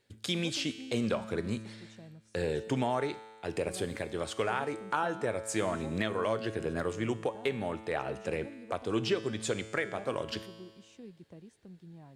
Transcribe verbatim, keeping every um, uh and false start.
chimici e endocrini, eh, tumori, alterazioni cardiovascolari, alterazioni neurologiche del neurosviluppo e molte altre patologie o condizioni prepatologiche.